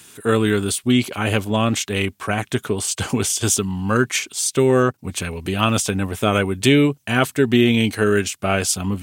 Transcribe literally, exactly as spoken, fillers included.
earlier this week, I have launched a Practical Stoicism merch store, which I will be honest, I never thought I would do, after being encouraged by some of